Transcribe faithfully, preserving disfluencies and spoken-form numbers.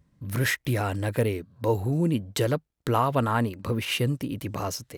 वृष्ट्या नगरे बहूनि जलप्लावनानि भविष्यन्ति इति भासते।